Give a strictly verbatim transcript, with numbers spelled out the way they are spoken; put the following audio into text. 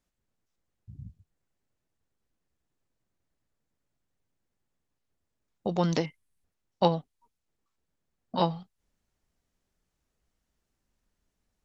어, 뭔데? 어, 어,